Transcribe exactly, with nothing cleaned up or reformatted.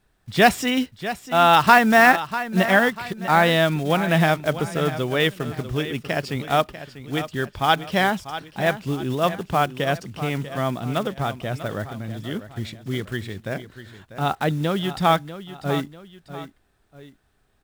Jesse, Jesse, uh, hi Matt, uh, hi Matt, and Eric. Hi, Matt. I am one and a half episodes away from completely catching up with your podcast. I absolutely love the podcast. It came from another podcast that recommended you. We appreciate that. Uh, I know you talk. Uh,